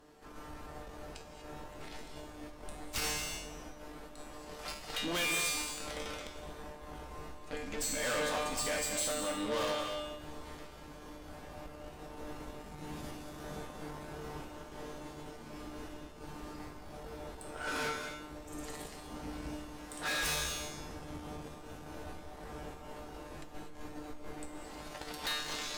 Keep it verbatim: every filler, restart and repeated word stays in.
With... I can get some arrows off these guys and start running low.